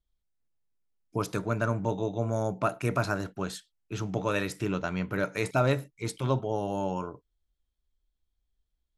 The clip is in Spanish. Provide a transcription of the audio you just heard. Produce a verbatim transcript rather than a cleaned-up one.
Pues te cuentan un poco cómo, pa- qué pasa después. Es un poco del estilo también, pero esta vez es todo por...